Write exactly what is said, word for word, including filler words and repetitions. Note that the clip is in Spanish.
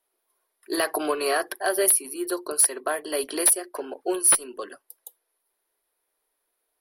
La comunidad ha decidido conservar la iglesia como un símbolo.